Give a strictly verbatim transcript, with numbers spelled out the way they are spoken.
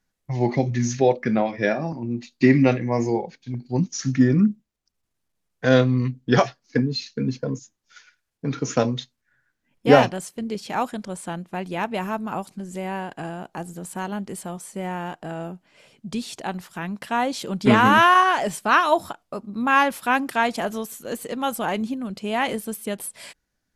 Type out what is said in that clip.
wo kommt dieses Wort genau her und dem dann immer so auf den Grund zu gehen, ähm, ja, finde ich, finde ich ganz interessant. Ja, Ja, das finde ich auch interessant, weil ja, wir haben auch eine sehr, äh, also das Saarland ist auch sehr äh, dicht an Frankreich. Und mhm, ja, es war auch äh, mal Frankreich, also es ist immer so ein Hin und Her. Ist es jetzt